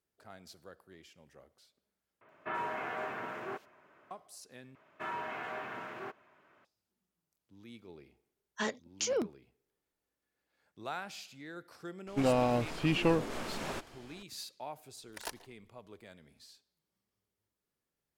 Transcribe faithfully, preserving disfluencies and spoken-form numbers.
kinds of recreational drugs. Ups and legally. Legally. Last year, criminals nah, seashore. Police officers became public enemies.